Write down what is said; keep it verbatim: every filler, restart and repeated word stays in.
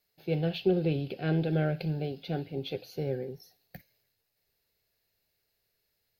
National League and American League Championship Series.